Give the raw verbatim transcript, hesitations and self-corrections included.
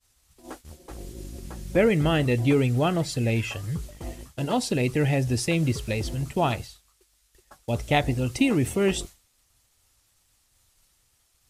Bear in mind that during one oscillation, an oscillator has the same displacement twice. What capital T refers